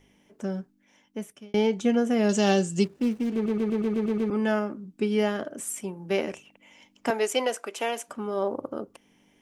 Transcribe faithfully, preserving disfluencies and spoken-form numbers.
To Es que yo no sé, o sea, es difícil una vida sin ver. En cambio, sin escuchar es como